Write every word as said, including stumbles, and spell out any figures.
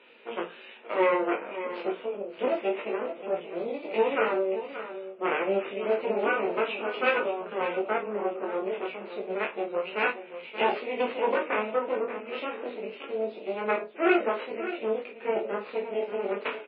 Enfin, euh, ce sont deux excellentes produits et euh, voilà, les civilisations noires ont vachement cher, donc euh, je ne vais pas vous le recommander, sachant que celui-là est bien cher. Et celui des civilisations, par exemple, est beaucoup plus cher que celui clinique. Et il y en a plus dans celui clinique que dans celui des civilisations.